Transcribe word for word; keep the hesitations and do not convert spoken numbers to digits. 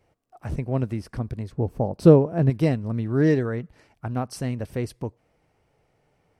I think one of these companies will fall. So, and again, let me reiterate, I'm not saying that Facebook